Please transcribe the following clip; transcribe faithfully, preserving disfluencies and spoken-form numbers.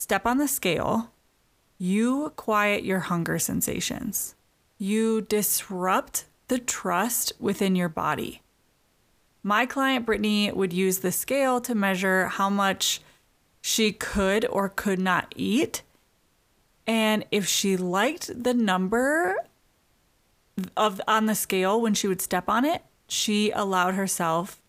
step on the scale, you quiet your hunger sensations. You disrupt the trust within your body. My client, Brittany, would use the scale to measure how much she could or could not eat. And if she liked the number of on the scale when she would step on it, she allowed herself